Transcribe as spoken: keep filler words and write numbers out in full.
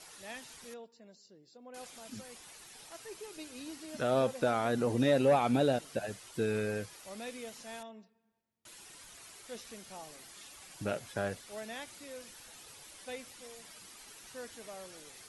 Nashville, Tennessee. Someone else might say, I think it would be easier. اه بتاع الأغنية اللي هو عملها بتاعت or maybe a sound Christian college. لا مش عارف. Or an active, faithful church of our Lord.